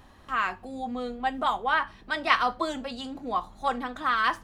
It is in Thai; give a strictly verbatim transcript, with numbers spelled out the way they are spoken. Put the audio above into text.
ค่ะกูมึงมันบอกว่ามันอยากเอาปืนไปยิงหัวคนทั้งคลาส